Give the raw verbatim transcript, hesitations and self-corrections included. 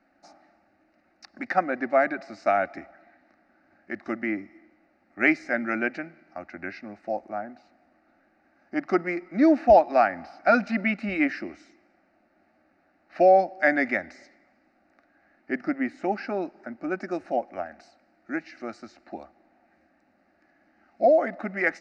become a divided society. It could be race and religion, our traditional fault lines. It could be new fault lines, L G B T issues, for and against. It could be social and political fault lines, rich versus poor. Or it could be